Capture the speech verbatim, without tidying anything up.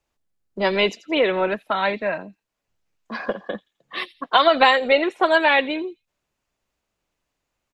Ya mecbur yerim, orası ayrı. Ama ben benim sana verdiğim